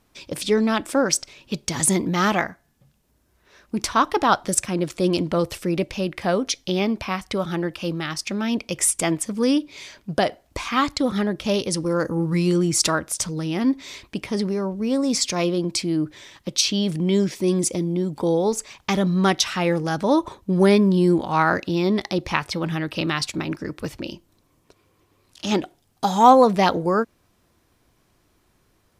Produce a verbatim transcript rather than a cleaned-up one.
If you're not first, it doesn't matter. We talk about this kind of thing in both Free to Paid Coach and Path to one hundred K Mastermind extensively, but Path to one hundred K is where it really starts to land because we are really striving to achieve new things and new goals at a much higher level when you are in a Path to one hundred K Mastermind group with me. And all of that work